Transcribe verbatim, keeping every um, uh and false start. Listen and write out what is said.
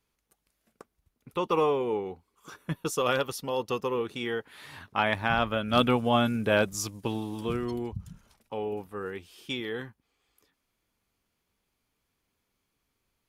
Totoro! So I have a small Totoro here. I have another one that's blue over here.